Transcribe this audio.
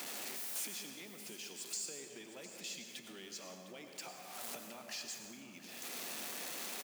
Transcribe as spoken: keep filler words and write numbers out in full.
Fish and game officials say they like the sheep to graze on white top, a noxious weed.